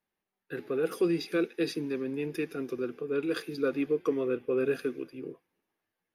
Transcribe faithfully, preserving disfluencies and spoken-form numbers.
El Poder Judicial es independiente tanto del Poder Legislativo como del Poder Ejecutivo.